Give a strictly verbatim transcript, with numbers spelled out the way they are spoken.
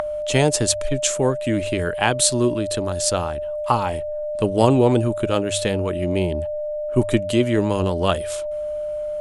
Chance has pitchforked you here absolutely to my side. I, the one woman who could understand what you mean, who could give your Mona life.